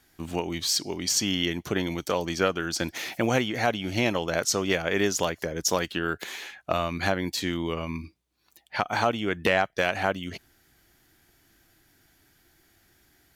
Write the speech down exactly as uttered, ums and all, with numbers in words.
of what we've what we see and putting them with all these others, and and how do you how do you handle that? So yeah, it is like that. It's like you're um, having to um, how how do you adapt that? How do you